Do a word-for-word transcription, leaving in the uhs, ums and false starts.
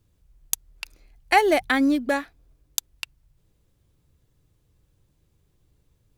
Ele anyigba.